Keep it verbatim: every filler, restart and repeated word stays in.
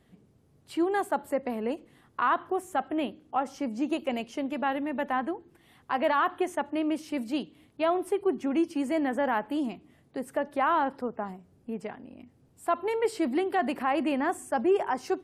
क्यों ना सबसे पहले आपको सपने और शिव जी के कनेक्शन के बारे में बता दूं। अगर आपके सपने में शिव जी या उनसे कुछ जुड़ी चीजें नजर आती हैं तो इसका क्या अर्थ होता है, ये जानिए। सपने में शिवलिंग का दिखाई देना सभी अशुभ